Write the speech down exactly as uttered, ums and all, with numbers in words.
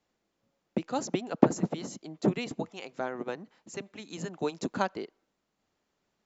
Because being a pacifist in today's working environment simply isn't going to cut it.